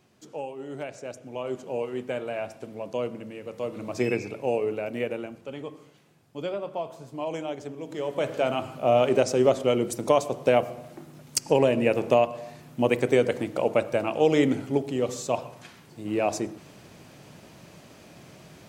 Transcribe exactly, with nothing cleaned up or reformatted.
Oy yhdessä ja sitten mulla on yksi Oy itselle ja sitten mulla on toiminimi, joka toimii, mä siirrin sille Oylle ja niin edelleen. Mutta, niin kuin, mutta joka tapauksessa mä olin aikaisemmin lukio-opettajana, itässä Jyväskylän yliopiston kasvattaja olen ja tota, matikka-tietotekniikka-opettajana olin lukiossa ja sitten